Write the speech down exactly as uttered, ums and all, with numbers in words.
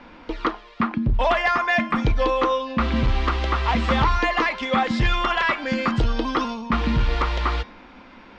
Oh yeah, make me go. I say I like you, I should like me too.